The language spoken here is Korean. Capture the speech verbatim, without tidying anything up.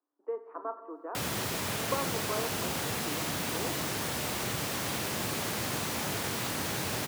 때 자막 조작, 후반부의